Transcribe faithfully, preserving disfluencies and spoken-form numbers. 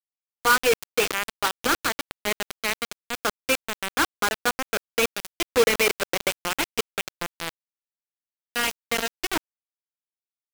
வாங்க எப்படி என்னன்னு பார்க்கலாம். சப்ஸ்கிரைப் பண்ணா மறக்காம சப்ஸ்கிரைப் பண்ணிட்டு கூடவே இருக்க பெல் ஐகானை கிளிக் பண்ணிக்கோங்க. நான் இதை வந்து